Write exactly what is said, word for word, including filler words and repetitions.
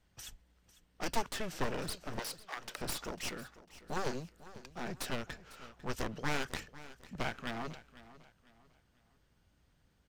I took two photos of this octopus sculpture. One I took with a black background,